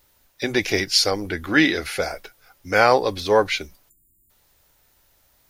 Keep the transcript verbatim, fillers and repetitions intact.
Indicates some degree of fat malabsorption.